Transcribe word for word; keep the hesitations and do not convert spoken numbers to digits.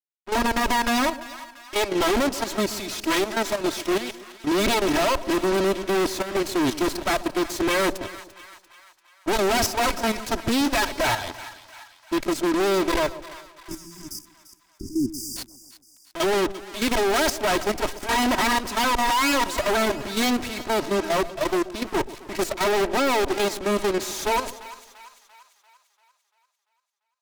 one another now? In moments as we see strangers on the street needing help, maybe we need to do a sermon series just about the Good Samaritan. We're less likely to be that guy because we live in a... And we're even less likely to frame our entire lives around being people who help other people because our world is moving so